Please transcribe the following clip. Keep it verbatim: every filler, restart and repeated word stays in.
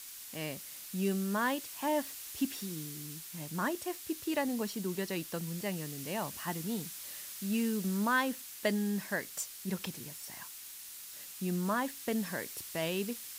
예, You might have pee-pee. 예, might have pee-pee라는 것이 녹여져 있던 문장이었는데요. 발음이 You might been hurt 이렇게 들렸어요. You might been hurt, babe.